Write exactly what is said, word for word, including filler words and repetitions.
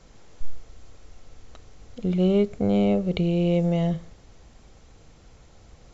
летнее время